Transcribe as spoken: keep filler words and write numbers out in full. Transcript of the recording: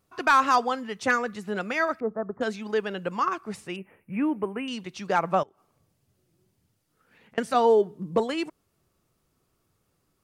about how one of the challenges in America is that because you live in a democracy, you believe that you got to vote. And so believers